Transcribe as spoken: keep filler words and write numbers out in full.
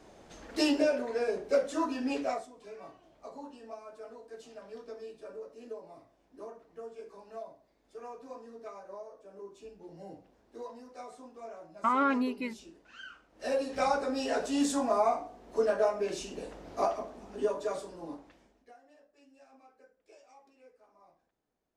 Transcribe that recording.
ตีเนื้อดูเลยแต่ช่วงที่มีตาสุดเท่มาอากูดีมาจะรู้กระชินมิวตมีจะรู้ตีโดมาโดดโดดเจ็บของน้องจะรู้ตัวมิวตาเราจะรู้ชินบุ้งหูตัวมิวตาสุ่มตัวเราอ๋อนี่คือเอริตาตมีอาชีสุ่มอ่ะคุณอาดามเบชิเดอ่ะยกจะสุ่มลงมา